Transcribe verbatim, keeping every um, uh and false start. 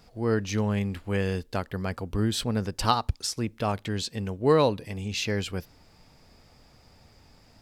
We're joined with Doctor Michael Breus, one of the top sleep doctors in the world, and he shares with